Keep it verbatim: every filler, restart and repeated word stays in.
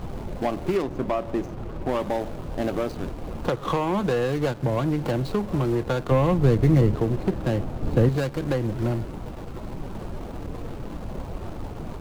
one feels about this horrible anniversary. Thật khó để gạt bỏ những cảm xúc mà người ta có về cái ngày khủng khiếp này xảy ra cách đây một năm.